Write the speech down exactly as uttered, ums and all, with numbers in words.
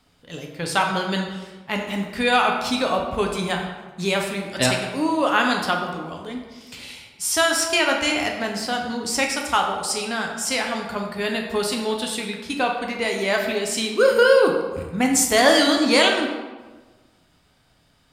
eller ikke kører sammen med, men han, han kører og kigger op på de her jægerfly og ja. tænker, uh, I'm on top of the world, ikke? Så sker der det, at man så nu seksogtredive år senere ser ham komme kørende på sin motorcykel, kigger op på det der jægerfly og siger, woohoo, men stadig uden hjelm.